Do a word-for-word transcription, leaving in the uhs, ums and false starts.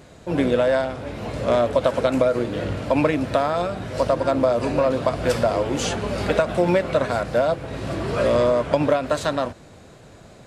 Di wilayah uh, Kota Pekanbaru ini, pemerintah Kota Pekanbaru melalui Pak Firdaus, kita komit terhadap uh, pemberantasan narkoba.